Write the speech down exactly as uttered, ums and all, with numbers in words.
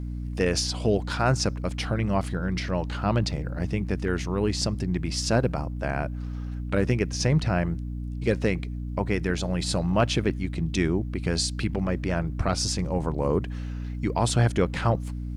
this whole concept of turning off your internal commentator. I think that there's really something to be said about that. But I think at the same time, you got to think, okay, there's only so much of it you can do because people might be on processing overload. You also have to account